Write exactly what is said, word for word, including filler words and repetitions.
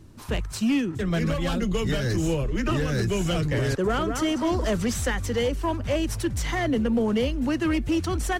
affect you. We don't want to go yes. back to war. We don't yes. want to go back okay. to war. The Round Table every Saturday from eight to ten in the morning with a repeat on Sunday.